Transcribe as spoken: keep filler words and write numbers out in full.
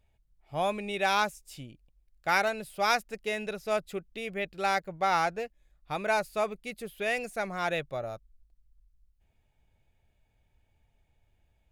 हम निराश छी कारण स्वास्थ्य केन्द्रसँ छुट्टी भेटलाक बाद हमरा सब किछु स्वयं सम्हारय पड़त।